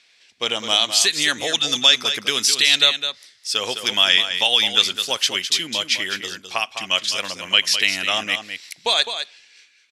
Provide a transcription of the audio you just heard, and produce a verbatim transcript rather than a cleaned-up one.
But I'm, uh, I'm sitting here, I'm holding the mic like I'm doing stand-up, so hopefully my volume doesn't fluctuate too much here and doesn't pop too much because I don't have my mic stand on me. But